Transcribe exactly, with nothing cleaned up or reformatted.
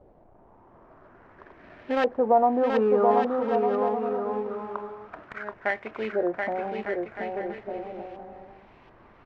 You like to run on your wheels, run on your wheels. You're practically, practically, practically, practically.